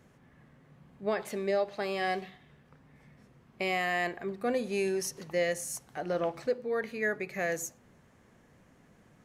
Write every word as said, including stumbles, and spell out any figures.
want to meal plan. And I'm going to use this little clipboard here because